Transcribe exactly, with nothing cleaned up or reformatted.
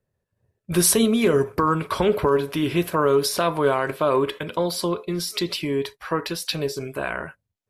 The same year Bern conquered the Hitherto-Savoyard vote and also instituted Protestantism there.